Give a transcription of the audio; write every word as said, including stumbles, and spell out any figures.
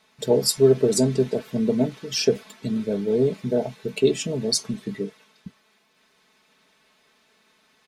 It also represented a fundamental shift in the way the application was configured.